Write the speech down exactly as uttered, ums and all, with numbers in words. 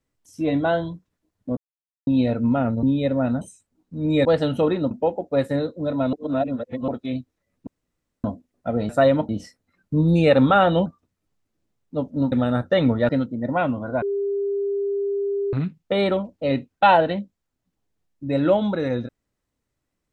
Si el man no tiene ni hermano, ni hermanas, ni her- puede ser un sobrino, tampoco puede ser un hermano, un hermano, porque no, a ver, sabemos que dice, ni hermano, no, no hermanas tengo, ya que no tiene hermanos, ¿verdad? Ujú. Pero el padre del hombre del